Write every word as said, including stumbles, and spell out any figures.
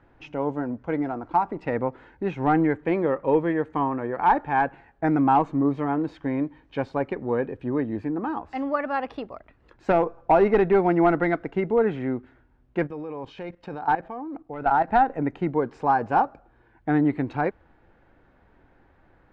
over and putting it on the coffee table, you just run your finger over your phone or your iPad and the mouse moves around the screen just like it would if you were using the mouse. And what about a keyboard? So all you got to do when you want to bring up the keyboard is you give the little shake to the iPhone or the iPad and the keyboard slides up and then you can type.